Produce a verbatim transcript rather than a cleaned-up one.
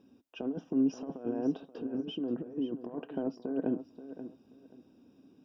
Jonathan Sutherland, television and radio broadcaster and